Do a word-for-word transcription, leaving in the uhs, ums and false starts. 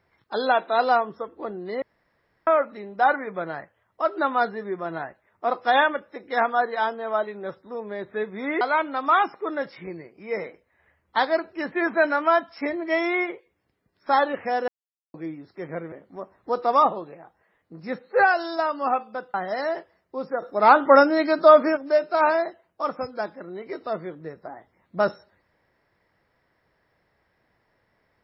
अल्लाह ताला हम सबको नेक और दीनदार भी बनाए और नमाजी भी बनाए और क़यामत के हमारी आने वाली नस्लों में से भी अल्लाह नमाज को न छीने। ये अगर किसी से नमाज छीन गई सारी खैर हो गई उसके घर में, वो वो तबाह हो गया। जिससे अल्लाह मोहब्बत है उसे कुरान पढ़ने की तौफीक देता है और सजदा करने की तौफीक देता है। बस